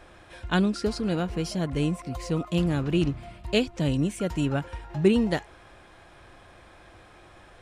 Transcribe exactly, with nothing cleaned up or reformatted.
anunció su nueva fecha de inscripción en abril. Esta iniciativa brinda